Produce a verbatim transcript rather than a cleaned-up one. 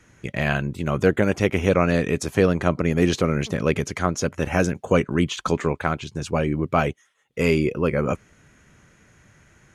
and, you know, they're going to take a hit on it. It's a failing company and they just don't understand. Like, it's a concept that hasn't quite reached cultural consciousness. Why you would buy a, like a, a